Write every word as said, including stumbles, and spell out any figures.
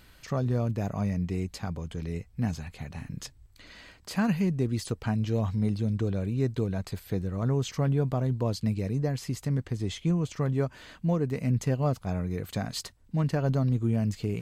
استرالیا در آینده تبادل نظر کردند. طرح دویست و پنجاه میلیون دلاری دولت فدرال استرالیا برای بازنگری در سیستم پزشکی استرالیا مورد انتقاد قرار گرفته است. منتقدان میگویند که